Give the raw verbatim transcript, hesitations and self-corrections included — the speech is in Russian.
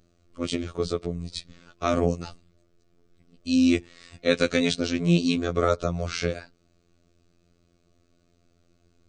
Очень легко запомнить Аарона. И это, конечно же, не имя брата Моше.